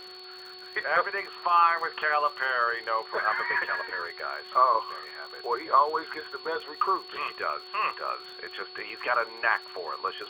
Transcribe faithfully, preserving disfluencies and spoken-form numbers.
Everything's fine with Calipari. No, I'm a big Calipari guy. So oh, there you have it. Well, he always gets the best recruits. He does. Mm. He does. It's just he's got a knack for it. Let's just